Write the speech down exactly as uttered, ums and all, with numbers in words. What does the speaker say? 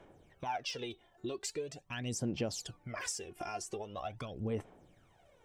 that actually looks good and isn't just massive as the one that I got with